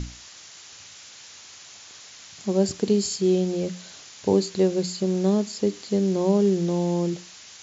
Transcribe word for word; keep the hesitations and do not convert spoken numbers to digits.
воскресенье после восемнадцати ноль ноль